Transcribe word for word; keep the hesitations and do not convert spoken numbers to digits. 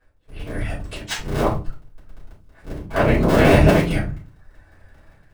You hear him catching you up and then running away ahead again.